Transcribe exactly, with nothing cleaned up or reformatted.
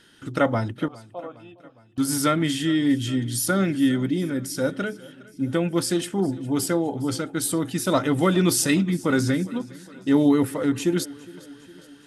do trabalho, porque você falou de, dos exames de, de, de sangue, urina, etcétera. Então você, tipo, você, é o- você é a pessoa que, sei lá, eu vou ali no Sabin, por exemplo, eu, eu, fa- eu tiro